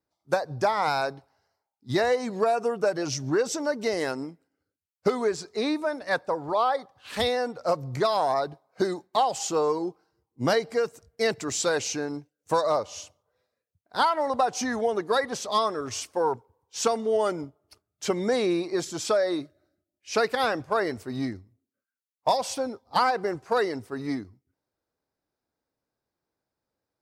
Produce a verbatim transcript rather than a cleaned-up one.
that died, yea, rather that is risen again, who is even at the right hand of God, who also maketh intercession for us. I don't know about you, one of the greatest honors for someone to me is to say, Sheikh, I am praying for you. Austin, I have been praying for you.